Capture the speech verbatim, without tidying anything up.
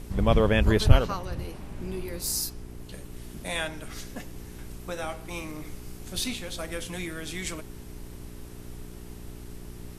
The mother of Andrea Snyder. Holiday, New Year's. Okay. And without being facetious, I guess New Year is usually